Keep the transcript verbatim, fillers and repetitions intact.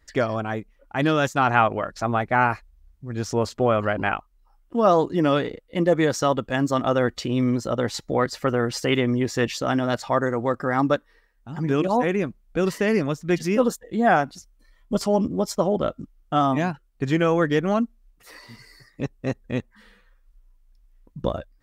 go. And I, I know that's not how it works. I'm like, ah, we're just a little spoiled right now. Well, you know, N W S L depends on other teams, other sports for their stadium usage. So I know that's harder to work around, but I mean, build a all, stadium, build a stadium. What's the big deal? A, yeah. Just what's hold, what's the holdup? Um, yeah. Did you know we're getting one? But